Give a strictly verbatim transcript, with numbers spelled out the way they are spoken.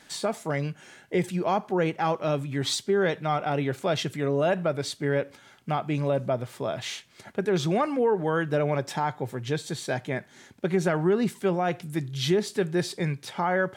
suffering if you operate out of your spirit, not out of your flesh, if you're led by the Spirit, not being led by the flesh. But there's one more word that I want to tackle for just a second, because I really feel like the gist of this entire